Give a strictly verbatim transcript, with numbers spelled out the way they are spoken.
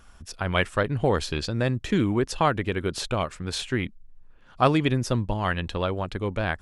I might frighten horses, and then, too, it's hard to get a good start from the street. I'll leave it in some barn until I want to go back.